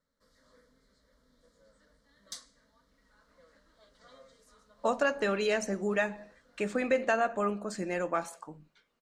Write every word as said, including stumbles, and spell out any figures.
Otra teoría asegura que fue inventada por un cocinero vasco.